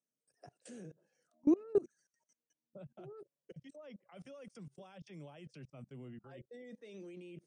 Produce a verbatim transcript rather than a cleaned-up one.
Woo! I feel like I feel like some flashing lights or something would be pretty. I do think we need